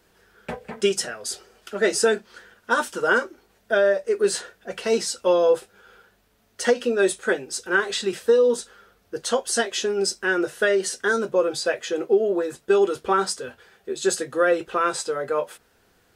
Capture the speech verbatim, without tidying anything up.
details. Okay, so after that, uh, it was a case of taking those prints and actually fills the top sections and the face and the bottom section all with builder's plaster. It was just a grey plaster I got.